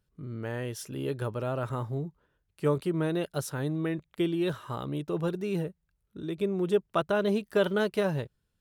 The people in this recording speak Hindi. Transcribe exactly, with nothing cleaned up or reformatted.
मैं इसलिए घबरा रहा हूँ क्योंकि मैंने असाइनमेंट के लिए हामी तो भर दी है, लेकिन मुझे पता नहीं करना क्या है।